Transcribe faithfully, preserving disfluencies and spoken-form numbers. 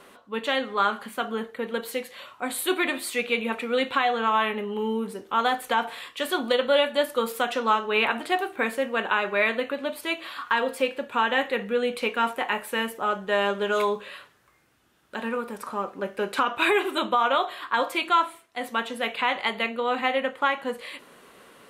which I love because some liquid lipsticks are super duper streaky and you have to really pile it on and it moves and all that stuff. Just a little bit of this goes such a long way. I'm the type of person, when I wear liquid lipstick, I will take the product and really take off the excess on the little, I don't know what that's called, like the top part of the bottle. I'll take off as much as I can and then go ahead and apply, because